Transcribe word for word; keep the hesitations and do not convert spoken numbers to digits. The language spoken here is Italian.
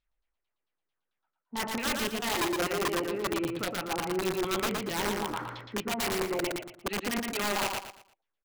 Ma però dipende, vedi, quindi tu hai parlato di uso non leggero, ma dipende dalle recensioni